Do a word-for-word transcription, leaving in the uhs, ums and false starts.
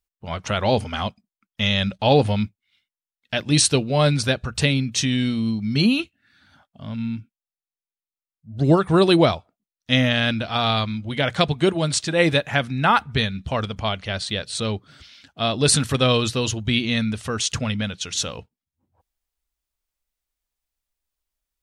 well, I've tried all of them out, and all of them, at least the ones that pertain to me, um, work really well. And um, we got a couple good ones today that have not been part of the podcast yet. So uh, listen for those. Those will be in the first twenty minutes or so.